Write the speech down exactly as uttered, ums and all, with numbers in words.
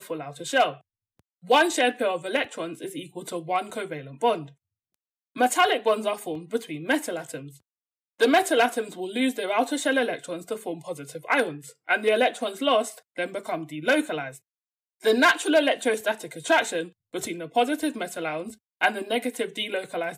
full outer shell. One shared pair of electrons is equal to one covalent bond. Metallic bonds are formed between metal atoms. The metal atoms will lose their outer shell electrons to form positive ions, and the electrons lost then become delocalized. The natural electrostatic attraction between the positive metal ions and the negative delocalized